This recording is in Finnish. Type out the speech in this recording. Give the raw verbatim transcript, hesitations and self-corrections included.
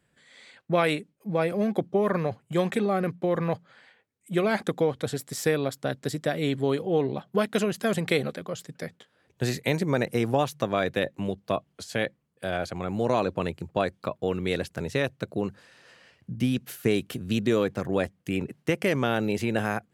Vai, vai onko porno, jonkinlainen porno, jo lähtökohtaisesti sellaista, että sitä ei voi olla, vaikka se olisi täysin keinotekoisesti tehty? No siis ensimmäinen ei vastaväite, mutta se äh, semmoinen moraalipaniikin paikka on mielestäni se, että kun deepfake-videoita ruvettiin tekemään, niin siinähän